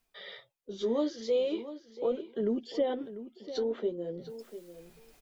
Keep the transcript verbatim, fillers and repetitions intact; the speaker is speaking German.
Sursee und Luzern-Zofingen.